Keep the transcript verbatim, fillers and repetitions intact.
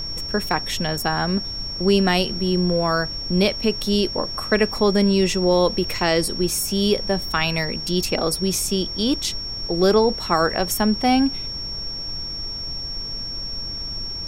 perfectionism. We might be more nitpicky or critical than usual because we see the finer details. We see each little part of something